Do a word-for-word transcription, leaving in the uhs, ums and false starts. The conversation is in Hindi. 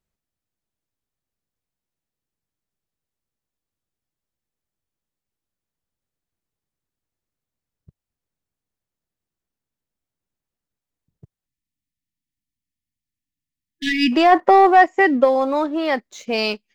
आइडिया तो वैसे दोनों ही अच्छे हैं।